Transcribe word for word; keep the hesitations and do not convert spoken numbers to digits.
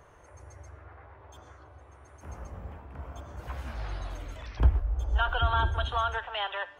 Not gonna last much longer, Commander.